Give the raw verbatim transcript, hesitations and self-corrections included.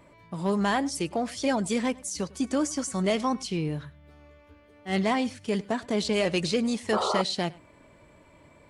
Roman s'est confiée en direct sur Tito sur son aventure. Un live qu'elle partageait avec Jennifer Chachak.